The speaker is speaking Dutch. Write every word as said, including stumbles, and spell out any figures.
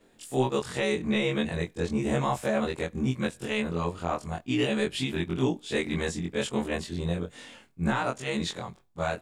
voorbeeld ge- nemen. En ik, dat is niet helemaal fair, want ik heb niet met de trainer erover gehad. Maar iedereen weet precies wat ik bedoel. Zeker die mensen die die persconferentie gezien hebben. Na dat trainingskamp, waar